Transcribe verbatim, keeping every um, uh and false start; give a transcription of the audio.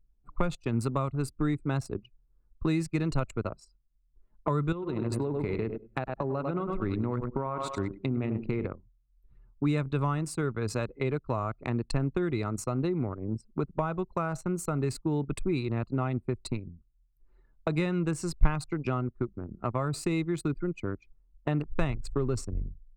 Questions about his brief message, please get in touch with us. Our building is located at eleven oh three North Broad Street in Mankato. We have divine service at eight o'clock and at ten thirty on Sunday mornings, with Bible class and Sunday school between at nine fifteen. Again, this is Pastor John Koopman of Our Savior's Lutheran Church, and thanks for listening.